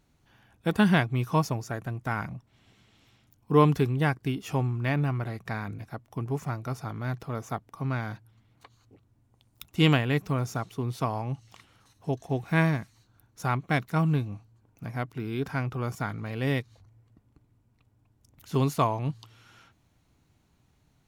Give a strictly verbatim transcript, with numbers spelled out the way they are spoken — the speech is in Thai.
และถ้าหากมีข้อสงสัยต่างๆรวมถึงอยากติชมแนะนำรายการนะครับคุณผู้ฟังก็สามารถโทรศัพท์เข้ามาที่หมายเลขโทรศัพท์ศูนย์ สอง หก หก ห้า สาม แปด เก้า หนึ่งนะครับหรือทางโทรศัพท์หมายเลขศูนย์ สอง